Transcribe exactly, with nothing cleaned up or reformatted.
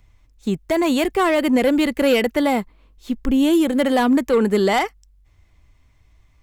இத்தனை இயற்கை அழகு நிரம்பி இருக்கிற இடத்துல இப்படியே இருந்துடலாம்னு தோணுதுல்ல.